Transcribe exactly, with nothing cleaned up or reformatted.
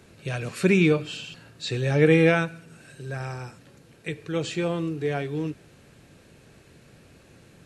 Y a los fríos se le agrega la explosión de algún